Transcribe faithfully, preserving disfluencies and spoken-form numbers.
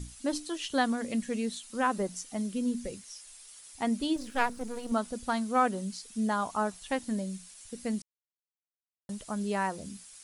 Mister Schlemmer introduced rabbits and guinea pigs, and these rapidly multiplying rodents now are threatening to conserve on the island.